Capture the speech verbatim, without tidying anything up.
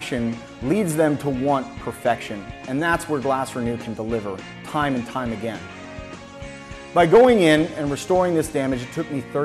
leads them to want perfection, and that's where Glass Renew can deliver time and time again. By going in and restoring this damage, it took me thirty